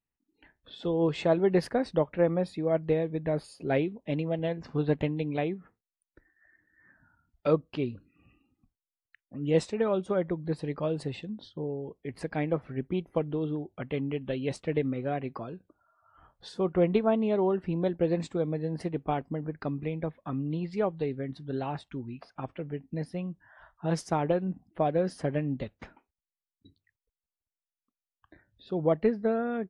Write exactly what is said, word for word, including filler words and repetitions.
So shall we discuss? Doctor M S, you are there with us live. Anyone else who's attending live? Okay. Yesterday also I took this recall session, so it's a kind of repeat for those who attended the yesterday mega recall. So twenty-one year old female presents to emergency department with complaint of amnesia of the events of the last two weeks after witnessing her sudden father's sudden death. So what is the